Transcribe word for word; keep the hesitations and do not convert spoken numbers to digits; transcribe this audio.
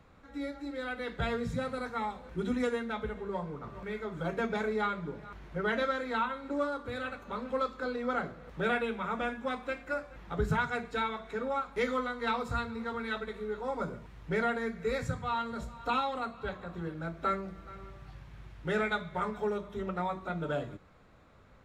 තියෙද්දි මේ රටේ පැය විසිහතරක විදුලිය දෙන්න අපිට පුළුවන් වුණා. මේක වැඩ බැරි ආණ්ඩුව. මේ වැඩ බැරි ආණ්ඩුව මේ රට මංගලොත් කරලා ඉවරයි. මේ රටේ මහ බැංකුවත් එක්ක අපි සාකච්ඡාවක් කරුවා. ඒගොල්ලන්ගේ අවසාන නිගමනය අපිට කිව්වේ කොහමද? මේ රටේ දේශපාලන ස්ථාවරත්වයක් ඇති වෙන්නේ නැත්නම් මේ රට බංකොලොත් වීම නවත්තන්න බෑ.